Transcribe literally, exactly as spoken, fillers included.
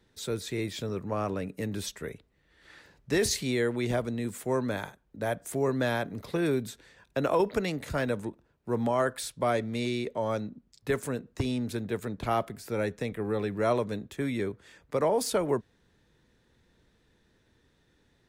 Association of the Remodeling Industry. This year, we have a new format. That format includes an opening kind of remarks by me on different themes and different topics that I think are really relevant to you, but also we're